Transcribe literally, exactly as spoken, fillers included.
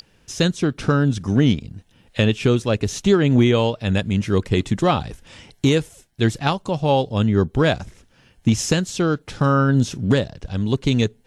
sensor turns green and it shows like a steering wheel, and that means you're okay to drive. If there's alcohol on your breath, the sensor turns red. I'm looking at